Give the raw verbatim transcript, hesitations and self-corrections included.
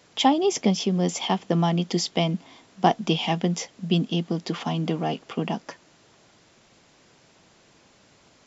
Chinese consumers have the money to spend but they haven't been able to find the right product